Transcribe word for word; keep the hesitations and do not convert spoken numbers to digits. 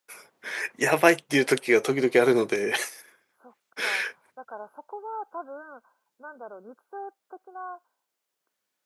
やばいっていう時が時々あるので。そっか。だからそこは多分、なんだろう、日常的な